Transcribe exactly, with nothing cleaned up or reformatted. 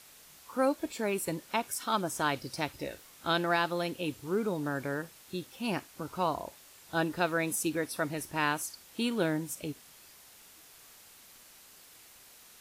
Crowe portrays an ex-homicide detective, unraveling a brutal murder he can't recall. Uncovering secrets from his past, he learns a